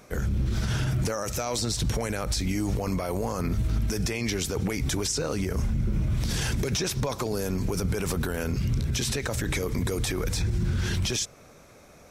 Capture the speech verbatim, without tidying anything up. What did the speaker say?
There are thousands to point out to you one by one the dangers that wait to assail you. But just buckle in with a bit of a grin. Just take off your coat and go to it. Just